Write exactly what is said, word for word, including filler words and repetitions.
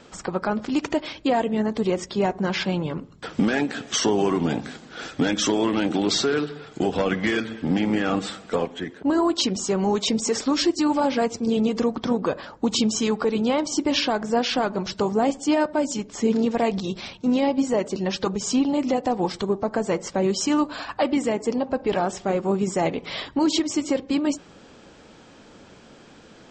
конфликта и армяно-турецкие отношения. Մենք սովորում ենք, մենք սովորում ենք լսել ու հարգել միմյանց կարծիք. Мы учимся, мы учимся слушать и уважать мнение друг друга, учимся и укореняем в себе шаг за шагом, что власти и оппозиция не враги, и не обязательно, чтобы сильный для того, чтобы показать свою силу, обязательно попирал своего визави. Мы учимся терпимости.